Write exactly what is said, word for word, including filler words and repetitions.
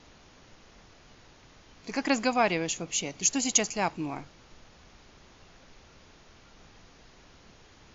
Ты как разговариваешь вообще? Ты что сейчас ляпнула?